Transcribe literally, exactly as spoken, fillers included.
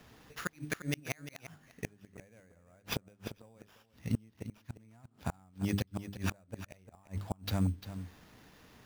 pre-booming area. It was a great area, right? So there's, there's always new things coming up, um, new technologies out there, A I, quantum,